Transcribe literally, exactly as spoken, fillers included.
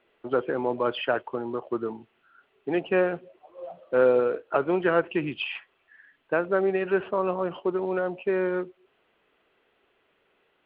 البته ما باید شک کنیم به خودمون، اینه که از اون جهت که هیچ. در زمینه رسانه های خودمونم که